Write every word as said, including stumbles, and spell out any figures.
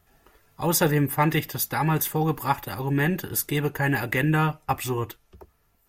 Außerdem fand ich das damals vorgebrachte Argument, es gebe keine Agenda, absurd.